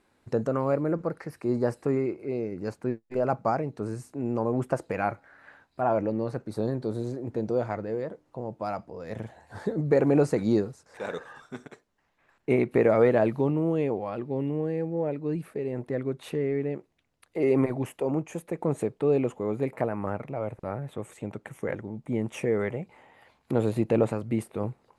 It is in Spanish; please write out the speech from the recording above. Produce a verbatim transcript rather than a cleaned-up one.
Intento no vérmelo porque es que ya estoy, eh, ya estoy a la par, entonces no me gusta esperar para ver los nuevos episodios, entonces intento dejar de ver como para poder vérmelos seguidos. Claro. Eh, pero a ver, algo nuevo, algo nuevo, algo diferente, algo chévere. Eh, me gustó mucho este concepto de los juegos del calamar, la verdad, eso siento que fue algo bien chévere. No sé si te los has visto.